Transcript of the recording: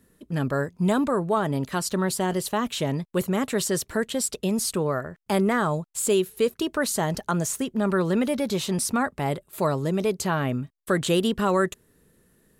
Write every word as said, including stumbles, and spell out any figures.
Number, number one in customer satisfaction with mattresses purchased in-store. And now, save fifty percent on the Sleep Number limited edition smart bed for a limited time. For J D Power